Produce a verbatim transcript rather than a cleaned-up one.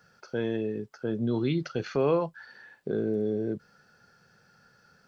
très, très nourri, très fort. Euh,